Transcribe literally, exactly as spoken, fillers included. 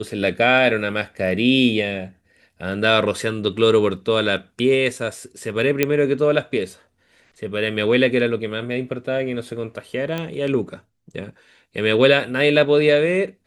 en la cara, una mascarilla, andaba rociando cloro por todas las piezas. Separé primero que todas las piezas. Separé a mi abuela, que era lo que más me importaba que no se contagiara, y a Luca, ¿ya? Y a mi abuela nadie la podía ver,